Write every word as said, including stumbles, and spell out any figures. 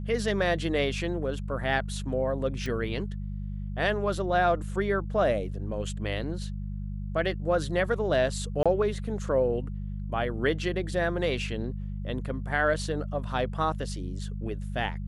His imagination was perhaps more luxuriant, and was allowed freer play than most men's, but it was nevertheless always controlled by rigid examination and comparison of hypotheses with fact.